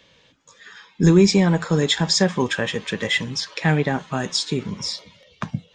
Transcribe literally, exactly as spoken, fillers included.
Louisiana College have several treasured traditions carried out by its students.